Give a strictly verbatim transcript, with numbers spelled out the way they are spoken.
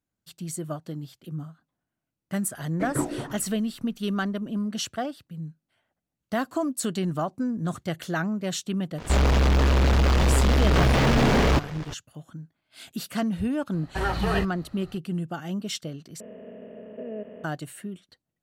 ich diese Worte nicht immer. Ganz anders, als wenn ich mit jemandem im Gespräch bin. Da kommt zu den Worten noch der Klang der Stimme dazu. Sie wird angesprochen. Ich kann hören, wie jemand mir gegenüber eingestellt ist, gerade fühlt.